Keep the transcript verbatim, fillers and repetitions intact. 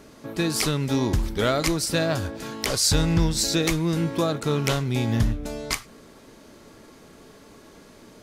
Te să-mi duc dragostea, ca să nu se întoarcă la mine.